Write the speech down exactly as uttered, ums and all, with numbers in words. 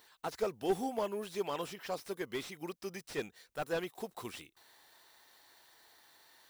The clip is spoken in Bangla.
আজকাল বহু মানুষ যে মানসিক স্বাস্থ্যকে বেশি গুরুত্ব দিচ্ছেন তাতে আমি খুব খুশি।